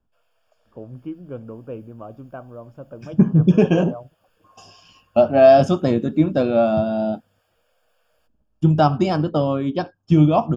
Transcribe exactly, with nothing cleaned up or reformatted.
Cũng kiếm gần đủ tiền đi mở trung tâm rồi, sao từng mấy chục năm không? Thật ra số tiền tôi kiếm từ uh, trung tâm tiếng Anh của tôi chắc chưa góp được